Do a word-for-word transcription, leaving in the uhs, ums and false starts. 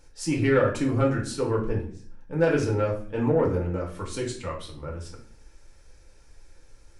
See, here are two hundred silver pennies, and that is enough and more than enough for six drops of medicine."